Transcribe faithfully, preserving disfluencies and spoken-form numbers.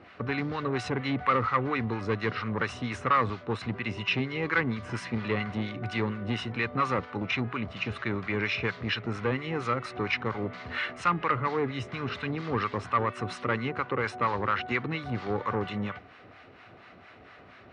Фотолимонова Сергей Пороховой был задержан в России сразу после пересечения границы с Финляндией, где он десять лет назад получил политическое убежище, пишет издание загс точка ру. Сам Пороховой объяснил, что не может оставаться в стране, которая стала враждебной его родине.